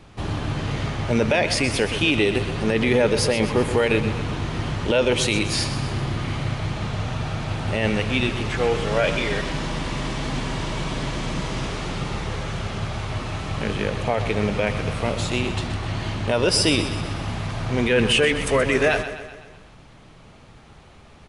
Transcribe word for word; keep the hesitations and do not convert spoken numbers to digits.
And the back seats are heated, and they do have the same perforated leather seats. And the heated controls are right here. There's your pocket in the back of the front seat. Now this seat, let me go ahead and show you before I do that.